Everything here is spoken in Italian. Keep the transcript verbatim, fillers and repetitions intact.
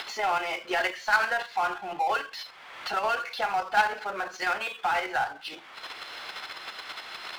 formazione di Alexander von Humboldt, Troll chiamò tali formazioni paesaggi.